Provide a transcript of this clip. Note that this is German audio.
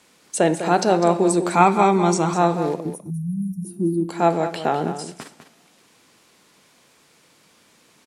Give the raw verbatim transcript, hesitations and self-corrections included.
Sein Vater war Hosokawa Masaharu des Hosokawa-Clans.